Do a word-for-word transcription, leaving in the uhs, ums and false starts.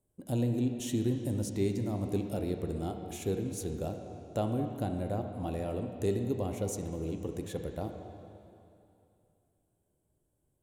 അല്ലെങ്കിൽ ഷിറിൻ എന്ന സ്റ്റേജ് നാമത്തിൽ അറിയപ്പെടുന്ന ഷെറിൻ ശൃംഗാർ തമിഴ്, കന്നഡ, മലയാളം, തെലുങ്ക് ഭാഷാ സിനിമകളിൽ പ്രത്യക്ഷപ്പെട്ട